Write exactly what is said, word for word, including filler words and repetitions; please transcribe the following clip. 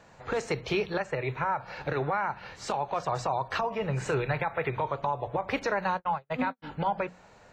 เพื่อสิทธิและเสรีภาพหรือว่าสกสศเข้ายื่นหนังสือนะครับไปถึงกกต.บอกว่าพิจารณาหน่อยนะครับมองไป